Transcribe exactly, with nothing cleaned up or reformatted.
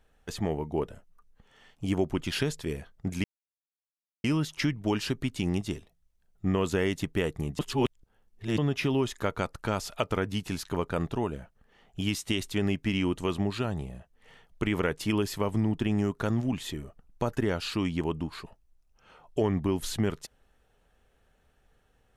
восьмого года. Его путешествие длилось чуть больше пяти недель. Но за эти пять недель началось как отказ от родительского контроля, естественный период возмужания, превратилось во внутреннюю конвульсию, потрясшую его душу. Он был в смерти.